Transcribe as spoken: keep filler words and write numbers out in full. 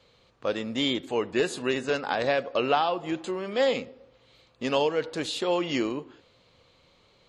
But indeed, for this reason, I have allowed you to remain, in order to show you